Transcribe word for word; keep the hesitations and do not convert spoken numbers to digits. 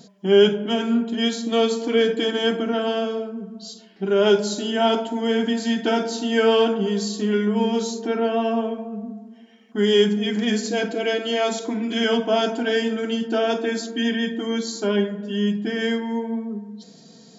et mentis nostre tenebras, gratia Tue visitationis illustra, qui vivis et regnias cum Deo Patre in unitate Spiritus Sancti Deus,